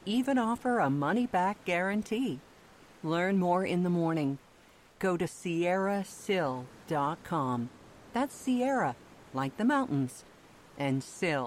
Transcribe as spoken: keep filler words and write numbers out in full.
even offer a money-back guarantee. Learn more in the morning. Go to Sierra Sil dot com. That's Sierra, like the mountains, and Sil,